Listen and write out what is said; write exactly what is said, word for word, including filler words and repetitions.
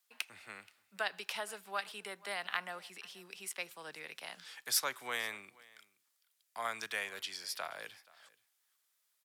Mm-hmm. But because of what he did then, I know he's he he's faithful to do it again. It's like when, on the day that Jesus died,